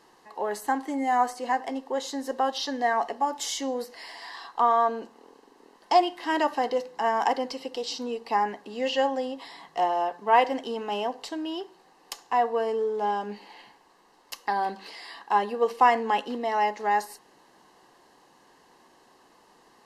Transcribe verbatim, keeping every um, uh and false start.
or something else, you have any questions about Chanel, about shoes, um, any kind of ident uh, identification, you can usually uh, write an email to me. I will, um, um, uh, you will find my email address